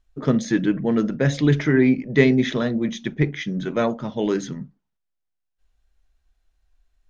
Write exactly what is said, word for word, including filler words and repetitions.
Considered one of the best literary Danish language depictions of alcoholism.